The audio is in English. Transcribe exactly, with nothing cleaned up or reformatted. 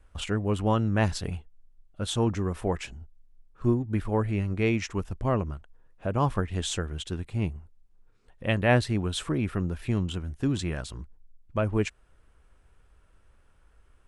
Foster was one Massey, a soldier of fortune, who, before he engaged with the Parliament, had offered his service to the king, and as he was free from the fumes of enthusiasm, by which